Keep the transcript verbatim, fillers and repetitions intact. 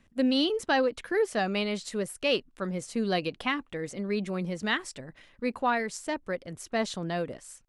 The means by which Crusoe managed to escape from his two-legged captors and rejoin his master requires separate and special notice.